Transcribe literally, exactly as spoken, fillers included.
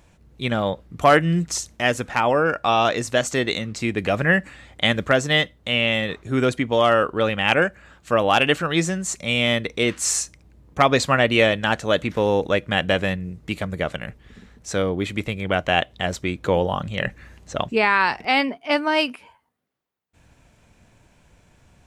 you know, pardons as a power uh, is vested into the governor and the president, and who those people are really matter for a lot of different reasons. And it's probably a smart idea not to let people like Matt Bevin become the governor. So we should be thinking about that as we go along here. So yeah, and and like